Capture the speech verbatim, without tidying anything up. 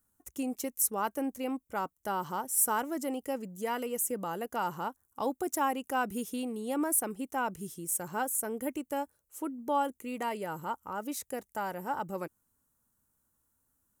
किञ्चित् स्वातन्त्र्यं प्राप्ताः सार्वजनिकविद्यालयस्य बालकाः औपचारिकाभिः नियम संहिताभिः सह सङ्घटित फुटबॉल क्रीडायाः आविष्कर्तारः अभवन्।